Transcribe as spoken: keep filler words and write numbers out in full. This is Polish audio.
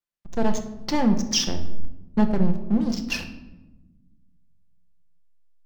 coraz częstsze, natomiast mistrz